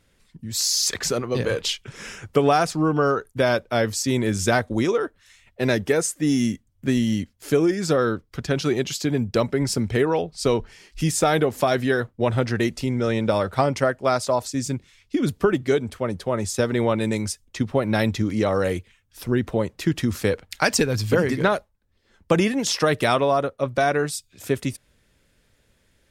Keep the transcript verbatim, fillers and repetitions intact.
You sick son of a yeah. bitch. The last rumor that I've seen is Zach Wheeler. And I guess the the Phillies are potentially interested in dumping some payroll. So he signed a five-year, one hundred eighteen million dollars contract last offseason. He was pretty good in twenty twenty, seventy-one innings, two point nine two E R A, three point two two F I P. I'd say that's very he did good. Not, but he didn't strike out a lot of, of batters, fifty.